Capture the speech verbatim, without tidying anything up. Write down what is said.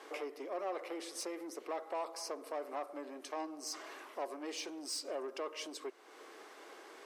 Okay, the unallocated savings, the black box, some five and a half million tonnes of emissions uh, reductions, which